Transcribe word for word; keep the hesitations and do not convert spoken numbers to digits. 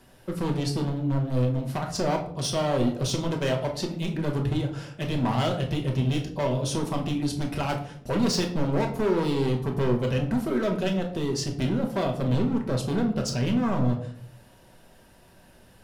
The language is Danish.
Få listet nogle, nogle, nogle fakta op, og så, og så må det være op til den enkelte at vurdere, at det er meget, at det, at det er lidt, og, og så fremdeles. Men klart, prøv lige at sætte nogle ord på, på, på, hvordan du føler omkring at uh, se billeder fra, fra medløb, der spiller, der træner, og